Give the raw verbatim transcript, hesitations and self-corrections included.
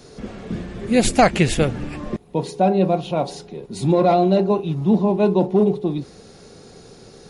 Jest takie sobie. Powstanie warszawskie z moralnego i duchowego punktu widzenia